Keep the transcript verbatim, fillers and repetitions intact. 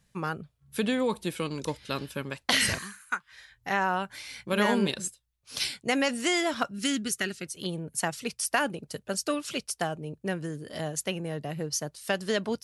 Man. För du åkte ju från Gotland för en vecka sedan. Ja, var det men, ångest? Nej, men vi, vi beställde faktiskt in så här flyttstädning, typ en stor flyttstädning när vi eh, stängde ner det där huset. För att vi har bott